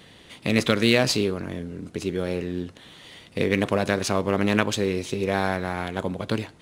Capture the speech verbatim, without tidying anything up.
en estos días y bueno, en principio el, el viernes por la tarde, sábado por la mañana, pues se decidirá la, la convocatoria.